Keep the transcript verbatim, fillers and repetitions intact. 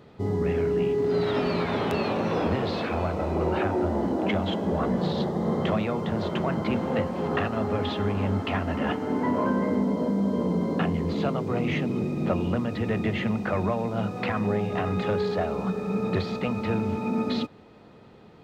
Rarely. This, however, will happen just once. Toyota's twenty-fifth anniversary in Canada. And in celebration, the limited edition Corolla, Camry, and Tercel. Distinctive